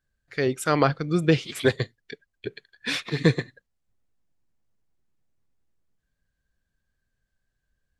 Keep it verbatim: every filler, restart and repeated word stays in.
Que aí que são a marca dos dentes, né?